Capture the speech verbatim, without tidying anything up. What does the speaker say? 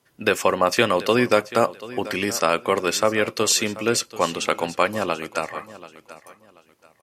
De formación autodidacta, utiliza acordes abiertos simples cuando se acompaña a la guitarra.